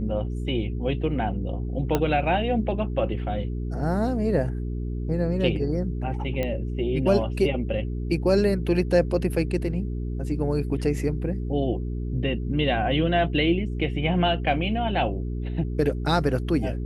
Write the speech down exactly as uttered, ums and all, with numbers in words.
Sí, voy turnando. Un poco la radio, un poco Spotify. Ah, mira. Mira, mira, sí, qué bien. Así que sí, ¿Y cuál, no, qué, siempre. ¿Y cuál en tu lista de Spotify que tenés? Así como que escucháis siempre. Uh, de, mira, hay una playlist que se llama Camino a la U. Pero, ah, pero es tuya.